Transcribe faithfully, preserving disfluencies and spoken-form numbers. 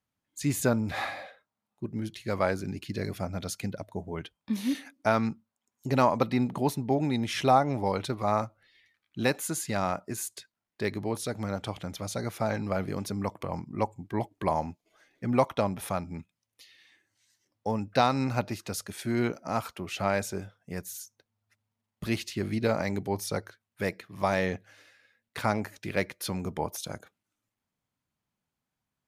sie ist dann gutmütigerweise in die Kita gefahren, hat das Kind abgeholt. Mhm. Ähm, genau, aber den großen Bogen, den ich schlagen wollte, war, letztes Jahr ist der Geburtstag meiner Tochter ins Wasser gefallen, weil wir uns im Lockdown, Lock, Lockdown, im Lockdown befanden. Und dann hatte ich das Gefühl, ach du Scheiße, jetzt bricht hier wieder ein Geburtstag weg, weil krank direkt zum Geburtstag.